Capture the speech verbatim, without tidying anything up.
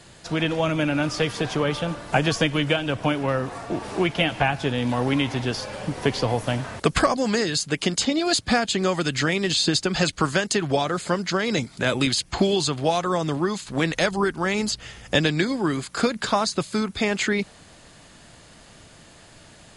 We didn't want them in an unsafe situation. I just think we've gotten to a point where we can't patch it anymore. We need to just fix the whole thing. The problem is the continuous patching over the drainage system has prevented water from draining. That leaves pools of water on the roof whenever it rains, and a new roof could cost the food pantry